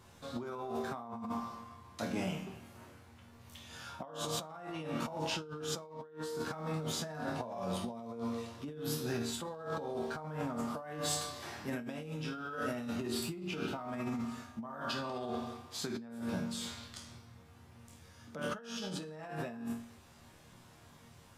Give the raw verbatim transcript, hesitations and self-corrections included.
will come again. Our society and culture celebrates the coming of Santa Claus while it gives the historical coming of Christ in a manger and his future coming marginal significance. But Christians in Advent